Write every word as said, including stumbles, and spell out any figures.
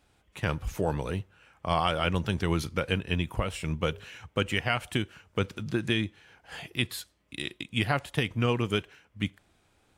Kemp formally. Uh, I, I don't think there was any question, but but you have to. But the, the it's you have to take note of it be,